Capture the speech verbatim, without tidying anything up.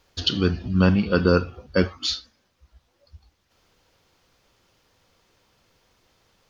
with many other acts.